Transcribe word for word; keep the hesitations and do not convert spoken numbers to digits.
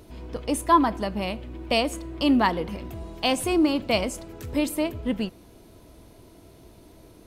तो इसका मतलब है टेस्ट इनवैलिड है। ऐसे में टेस्ट फिर से रिपीट